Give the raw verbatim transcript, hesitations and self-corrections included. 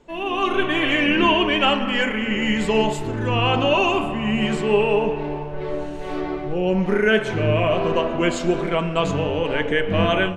Illuminam di riso, strano viso, ombreggiato da quel suo gran nasone che pare